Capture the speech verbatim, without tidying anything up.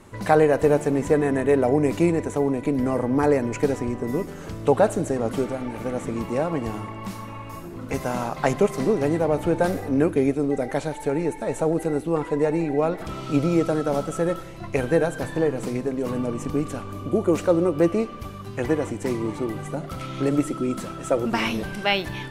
Kalera ateratzen izanean ere lagunekin eta ezagunekin normalean euskeraz egiten dut. Tokatzen zait batzuetan erderaz egitea, baina... Eta aitortzen dut, gainera batzuetan neuk egiten dutan kasartze hori, ez da, ezagutzen ez dudan jendeari igual, hirietan eta batez ere, erderaz, gazteleraz egiten dio lehendabiziko hitza. Guk euskaldunok beti erderaz hitz egin duzu, ez da? Lehenbiziko hitza, ezagutzen. Bai, bai.